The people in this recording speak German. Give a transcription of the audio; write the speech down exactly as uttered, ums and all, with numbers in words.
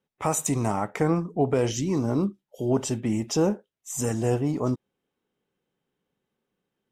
Pastinaken, Auberginen, rote Beete, Sellerie und